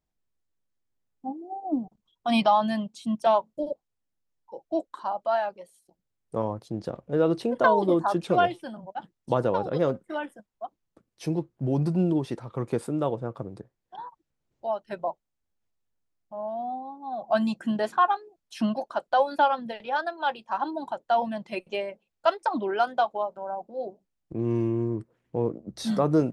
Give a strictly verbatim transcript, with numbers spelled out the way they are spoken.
오. 아니, 나는 진짜 꼭, 꼭, 꼭 가봐야겠어. 어, 진짜. 나도 칭다오도 칭다오도 다 추천해. 큐알 쓰는 거야? 맞아, 맞아. 칭다오도 다 그냥 큐알 쓰는 거야? 중국 모든 곳이 다 그렇게 쓴다고 생각하면 돼. 와, 대박. 어, 아니, 근데 사람, 중국 갔다 온 사람들이 하는 말이 다 한 번 갔다 오면 되게 깜짝 놀란다고 하더라고. 음, 어, 치- 응. 나는